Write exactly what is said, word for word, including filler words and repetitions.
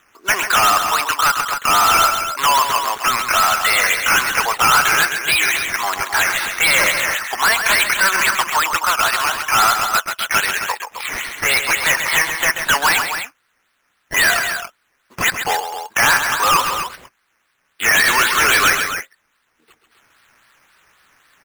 何かポイントカードとかのその文化で感じたことあるっていう質問に対して毎回行くたびにそのポイントカードありますかとかって聞かれるとで、he said ten cents away? Yeah. People, that close? Yeah, it was really like